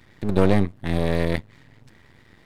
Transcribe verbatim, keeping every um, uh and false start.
גדולים.